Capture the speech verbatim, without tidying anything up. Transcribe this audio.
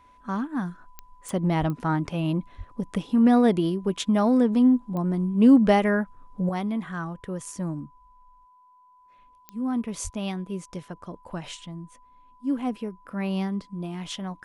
"Ah," said Madame Fontaine, with the humility which no living woman knew better when and how to assume. "You understand these difficult questions. You have your grand national